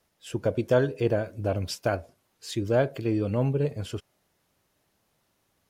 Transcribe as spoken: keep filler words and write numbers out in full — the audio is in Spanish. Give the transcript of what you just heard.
Su capital era Darmstadt, ciudad que le dio nombre en su